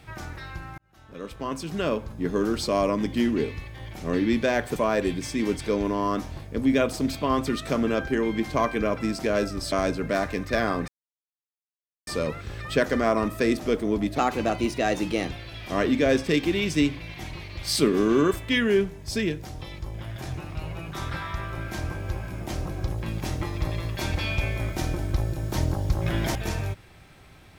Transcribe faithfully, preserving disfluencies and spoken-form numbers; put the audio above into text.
Let our sponsors know you heard or saw it on the Guru. All right, we'll be back Friday to see what's going on. And we got some sponsors coming up here. We'll be talking about these guys. These guys are back in town. So check them out on Facebook, and we'll be talking about these guys again. All right, you guys take it easy. Surf Guru. See ya.